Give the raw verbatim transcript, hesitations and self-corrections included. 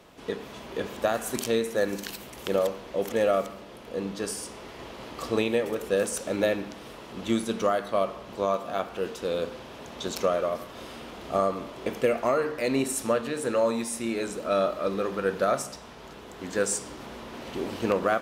If if that's the case, then you know, open it up and just clean it with this, and then use the dry cloth cloth after to just dry it off. Um, if there aren't any smudges and all you see is a, a little bit of dust, you just you know wrap